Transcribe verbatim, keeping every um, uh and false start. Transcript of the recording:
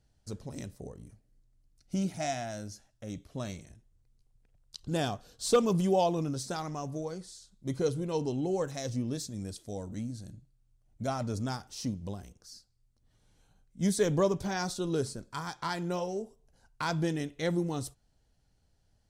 has a plan for you. He has a plan. Now, some of you all under the sound of my voice, because we know the Lord has you listening this for a reason. God does not shoot blanks. You said, brother pastor, listen, I, I know I've been in everyone's